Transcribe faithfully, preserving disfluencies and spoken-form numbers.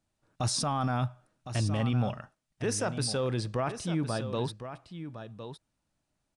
Asana, Asana and many more. This episode is brought to you by Bose.